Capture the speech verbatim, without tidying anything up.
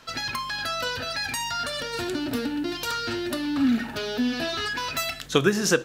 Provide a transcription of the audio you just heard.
So this is a